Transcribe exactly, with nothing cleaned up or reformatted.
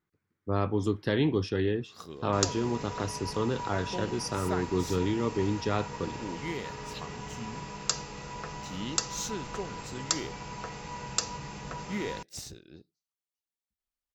و بزرگترین گشایش، توجه متخصصان ارشد سرمایه‌گذاری را به این جلب کنید.